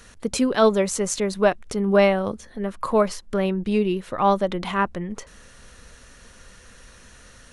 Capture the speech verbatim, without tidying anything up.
The two elder sisters wept and wailed, and of course blamed Beauty for all that had happened.